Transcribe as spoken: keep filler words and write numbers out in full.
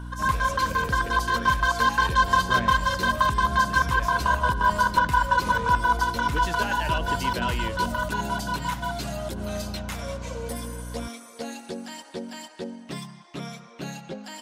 Which is not at all to devalue.